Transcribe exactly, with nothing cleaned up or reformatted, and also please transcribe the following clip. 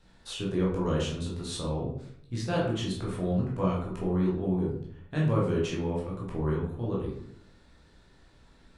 to the operations of the soul is that which is performed by a corporeal organ and by virtue of a corporeal quality.